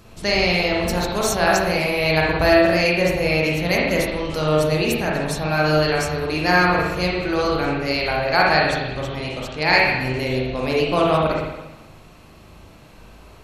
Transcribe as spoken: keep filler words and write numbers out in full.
De muchas cosas de la Copa del Rey desde diferentes puntos de vista. Te hemos hablado de la seguridad, por ejemplo, durante la regata, de los equipos médicos que hay, también del equipo médico, ¿no? Porque